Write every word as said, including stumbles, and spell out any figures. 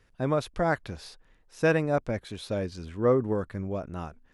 I must practice, setting up exercises, road work, and whatnot.